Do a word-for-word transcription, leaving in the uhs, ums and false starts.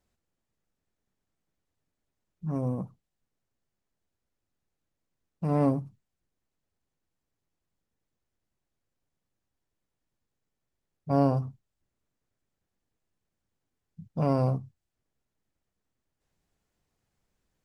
हम्म। हम्म। हम्म। हम्म।